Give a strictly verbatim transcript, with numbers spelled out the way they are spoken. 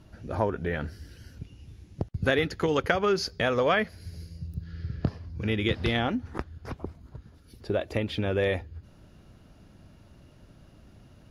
to hold it down. That intercooler cover's out of the way. We need to get down to that tensioner there.